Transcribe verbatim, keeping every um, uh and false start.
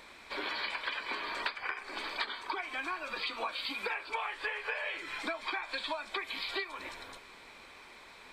Great, now none of us can watch T V. That's my T V! No crap, that's why I'm freaking stealing it.